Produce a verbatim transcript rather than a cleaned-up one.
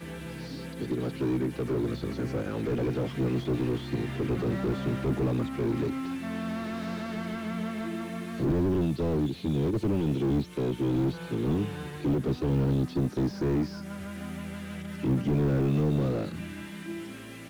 Y tiene más predilecta, pero que no se nos enfada. Hombre, la que trabaja con nosotros, sí, por lo tanto es un poco la más predilecta. Habría que preguntar a Virginia, hay que hacer una entrevista sobre esto, ¿no? ¿Qué le pasaba en el año ochenta y seis? ¿Y quién era el nómada?